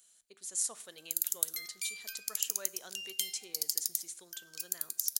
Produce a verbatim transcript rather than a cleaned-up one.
It was a softening employment, and she had to brush away the unbidden tears as Missus Thornton was announced.